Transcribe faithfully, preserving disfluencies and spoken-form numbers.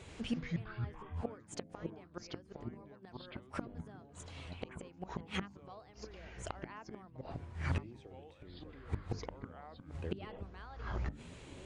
Computer analyzed reports to find embryos with a normal number of chromosomes. They say more than half of all embryos are abnormal. The abnormality